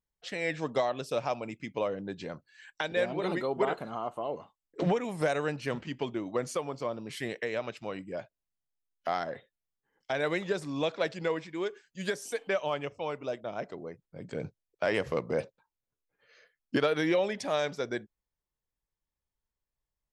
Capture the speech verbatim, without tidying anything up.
change regardless of how many people are in the gym. And then yeah, I'm what gonna we, go what back do, in a half hour. What do veteran gym people do when someone's on the machine? Hey, how much more you got? All right. And then when you just look like you know what you're doing, you just sit there on your phone and be like, no, I could wait. I could. I here for a bit. You know, the only times that they